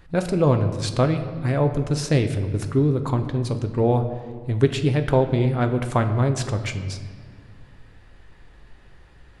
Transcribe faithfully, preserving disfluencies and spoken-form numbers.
Left alone in the study, I opened the safe and withdrew the contents of the drawer in which he had told me I would find my instructions.